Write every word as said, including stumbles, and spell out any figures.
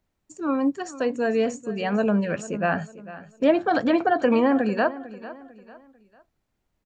En este momento estoy todavía estudiando en la universidad. Ya mismo, ya mismo lo termino en realidad.